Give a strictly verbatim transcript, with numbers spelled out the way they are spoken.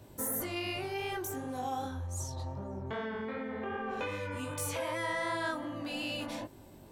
Seems lost. You tell me